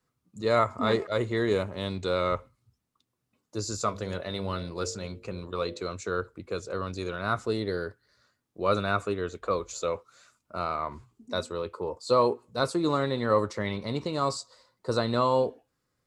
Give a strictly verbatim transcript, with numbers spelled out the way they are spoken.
Yeah, I, I hear you. And uh, this is something that anyone listening can relate to, I'm sure, because everyone's either an athlete or was an athlete or is a coach. So um, that's really cool. So that's what you learned in your overtraining. Anything else? Because I know